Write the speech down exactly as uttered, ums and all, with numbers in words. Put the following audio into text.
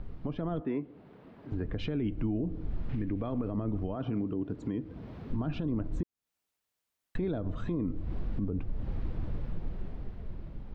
כמו שאמרתי, זה קשה לאיתור, מדובר ברמה גבוהה של מודעות עצמית. מה שאני מציע, להתחיל להבחין